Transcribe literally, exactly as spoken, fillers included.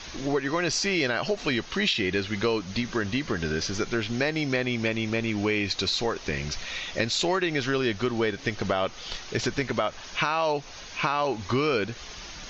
what you're going to see, and I hopefully appreciate as we go deeper and deeper into this, is that there's many, many, many, many ways to sort things. And sorting is really a good way to think about, is to think about how, how good